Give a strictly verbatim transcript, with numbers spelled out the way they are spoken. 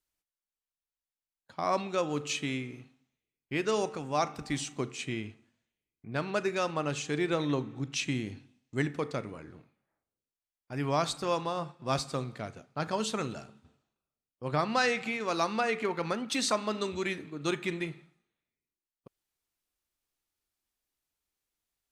కామ్గా వచ్చి ఏదో ఒక వార్త తీసుకొచ్చి నెమ్మదిగా మన శరీరంలో గుచ్చి వెళ్ళిపోతారు వాళ్ళు. అది వాస్తవమా వాస్తవం కాదా నాకు అవసరంలా. ఒక అమ్మాయికి వాళ్ళ అమ్మాయికి ఒక మంచి సంబంధం గురి దొరికింది.